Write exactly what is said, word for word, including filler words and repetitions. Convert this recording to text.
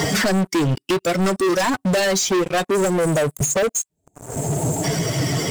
infantil i per no plorar va eixir ràpidament del bufet